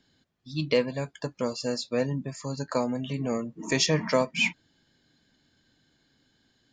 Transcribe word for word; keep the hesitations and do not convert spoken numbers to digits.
He developed the process well before the commonly known Fischer-Tropsch process.